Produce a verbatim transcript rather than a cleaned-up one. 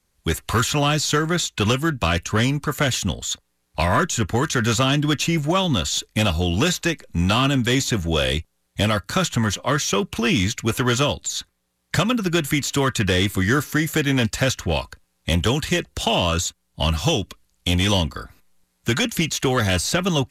with personalized service delivered by trained professionals. Our arch supports are designed to achieve wellness in a holistic, non-invasive way, and our customers are so pleased with the results. Come into the Good Feet store today for your free fitting and test walk, and don't hit pause on hope any longer. The Good Feet store has seven locations